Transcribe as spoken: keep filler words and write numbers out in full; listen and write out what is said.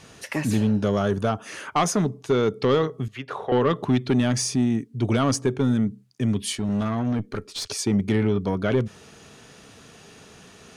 Living the life, да. Аз съм от този вид хора, които някакси до голяма степен емоционално и практически са емигрирали от България.